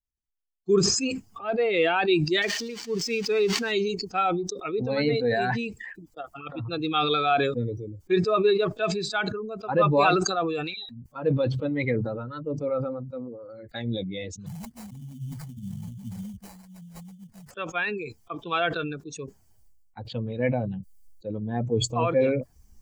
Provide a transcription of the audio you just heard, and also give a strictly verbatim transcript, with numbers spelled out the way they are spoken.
कुर्सी। अरे यार एग्जैक्टली कुर्सी तो इतना इजी तो था अभी तो अभी तो मैंने इजी था। आप इतना दिमाग लगा रहे हो फिर तो अभी जब टफ स्टार्ट करूंगा तब तो आपकी हालत खराब हो जानी है। अरे बचपन में खेलता था ना तो थोड़ा सा मतलब टाइम लग गया इसमें। टफ आएंगे। अब तुम्हारा टर्न है, पूछो। अच्छा मेरा टर्न है, चलो मैं पूछता हूँ फिर।